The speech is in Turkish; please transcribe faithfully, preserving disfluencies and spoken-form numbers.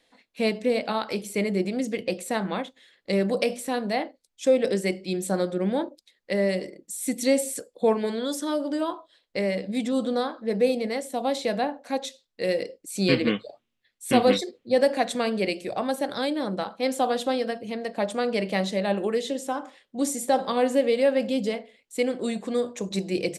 H P A ekseni dediğimiz bir eksen var. E, bu eksende şöyle özetleyeyim sana durumu. E, stres hormonunu salgılıyor. E, vücuduna ve beynine savaş ya da kaç e, sinyali veriyor. Savaşıp ya da kaçman gerekiyor. Ama sen aynı anda hem savaşman ya da hem de kaçman gereken şeylerle uğraşırsan bu sistem arıza veriyor ve gece senin uykunu çok ciddi etkiliyor.